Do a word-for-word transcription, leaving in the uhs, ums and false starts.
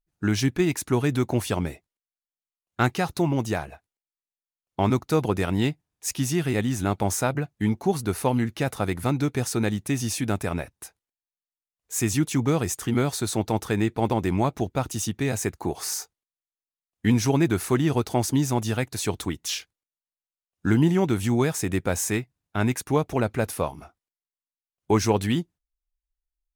le G P Explorer deux confirmé. Un carton mondial. En octobre dernier, Squeezie réalise l'impensable, une course de Formule quatre avec vingt-deux personnalités issues d'Internet. Ces youtubeurs et streamers se sont entraînés pendant des mois pour participer à cette course. Une journée de folie retransmise en direct sur Twitch. Le million de viewers est dépassé, un exploit pour la plateforme. Aujourd'hui,